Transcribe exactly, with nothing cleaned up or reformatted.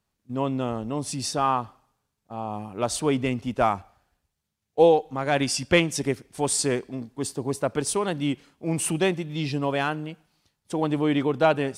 non, non si sa uh, la sua identità, o magari si pensa che fosse un, questo, questa persona di un studente di diciannove anni. So, quando voi ricordate,